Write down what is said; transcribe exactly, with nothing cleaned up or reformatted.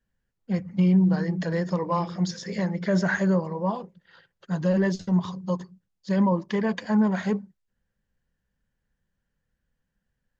اتنين بعدين تلاتة أربعة خمسة ستة، يعني كذا حاجة ورا بعض. فده لازم أخطط له. زي ما قلت لك أنا بحب